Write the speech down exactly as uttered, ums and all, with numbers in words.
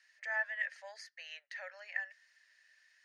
Driving at full speed, totally un-